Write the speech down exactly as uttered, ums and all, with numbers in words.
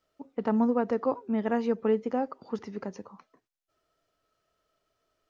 Eta modu bateko migrazio politikak justifikatzeko.